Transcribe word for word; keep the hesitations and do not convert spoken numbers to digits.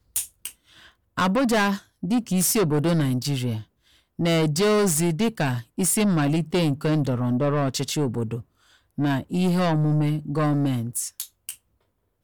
Abuja, dịka isi obodo Naịjirịa, na-eje ozi dịka isi mmalite nke ndọrọndọrọ ọchịchị obodo na ihe omume gọọmentị.